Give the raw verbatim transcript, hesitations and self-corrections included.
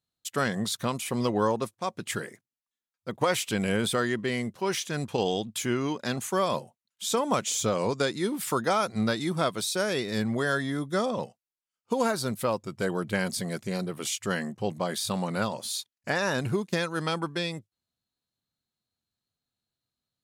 Strings comes from the world of puppetry. The question is, are you being pushed and pulled to and fro? So much so that you've forgotten that you have a say in where you go. Who hasn't felt that they were dancing at the end of a string pulled by someone else? And who can't remember being